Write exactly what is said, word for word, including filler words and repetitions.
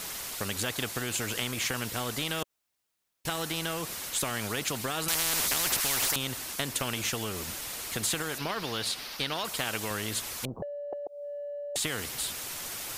From executive producers Amy Sherman-Palladino, Palladino, starring Rachel Brosnahan, Alex Borstein, and Tony Shalhoub. Consider it marvelous in all categories, series.